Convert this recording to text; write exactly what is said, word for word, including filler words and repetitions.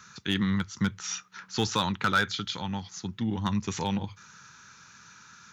eben jetzt mit Sosa und Kalajdzic auch noch so ein Duo haben, das auch noch